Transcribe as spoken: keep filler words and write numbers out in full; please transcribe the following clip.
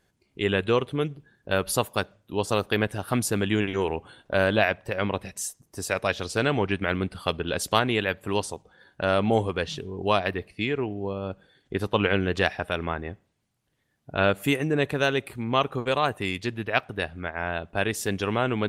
الى دورتموند بصفقه وصلت قيمتها خمسة مليون يورو. لاعب عمره تحت تسعة عشر سنه، موجود مع المنتخب الاسباني، يلعب في الوسط، موهبه واعده كثير ويتطلعون لنجاحها في المانيا. في عندنا كذلك ماركو فيراتي، جدد عقده مع باريس سان جيرمان